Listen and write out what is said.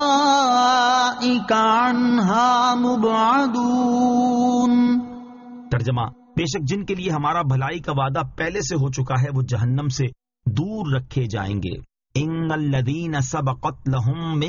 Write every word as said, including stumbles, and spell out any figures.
तर्जमा, बेशक जिनके लिए हमारा भलाई का वादा पहले से हो चुका है वो जहन्नम से दूर रखे जाएंगे। इन्नल्लज़ीना सबक़त लहुम